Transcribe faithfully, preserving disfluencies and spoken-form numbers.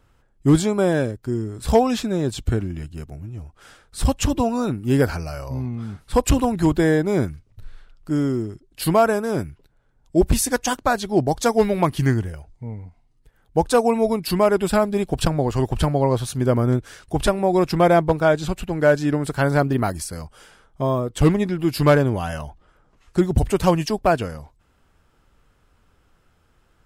요즘에 그 서울 시내의 집회를 얘기해보면요. 서초동은 얘기가 달라요. 음. 서초동 교대는 그 주말에는 오피스가 쫙 빠지고 먹자골목만 기능을 해요. 음. 먹자골목은 주말에도 사람들이 곱창 먹어. 저도 곱창 먹으러 갔었습니다만은 곱창 먹으러 주말에 한번 가야지 서초동 가야지 이러면서 가는 사람들이 막 있어요. 어, 젊은이들도 주말에는 와요. 그리고 법조타운이 쭉 빠져요.